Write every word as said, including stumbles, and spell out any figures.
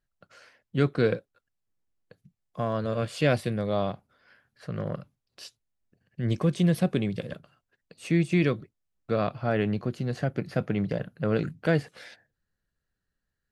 よく、あの、シェアするのが、その、ちニコチンのサプリみたいな。集中力が入るニコチンのサプリ、サプリみたいな。で俺一回